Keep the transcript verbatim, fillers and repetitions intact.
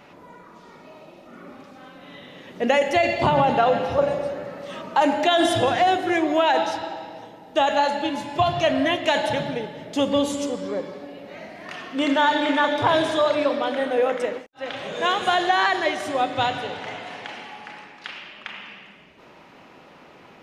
And I take power now for it and cancel every word that has been spoken negatively to those children. Nina nina cancel hiyo maneno yote. Naomba laana isiwapate.